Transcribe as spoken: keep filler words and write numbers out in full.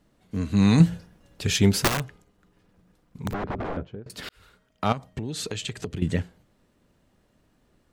Mhm. Teším sa. Bude to dobrá česť. A plus ešte kto príde?